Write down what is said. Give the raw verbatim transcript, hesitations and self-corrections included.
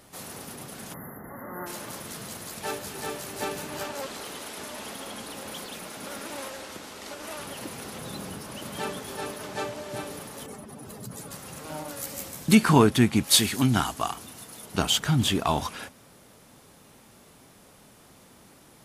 Die Kröte gibt sich unnahbar. Das kann sie auch,